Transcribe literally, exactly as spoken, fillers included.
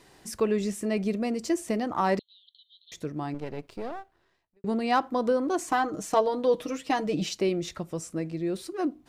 psikolojisine girmen için senin ayrı oluşturman gerekiyor. Bunu yapmadığında sen salonda otururken de işteymiş kafasına giriyorsun ve